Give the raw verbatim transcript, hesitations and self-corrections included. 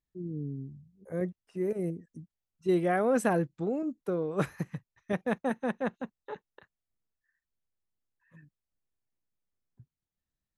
Mm, ok, llegamos al punto.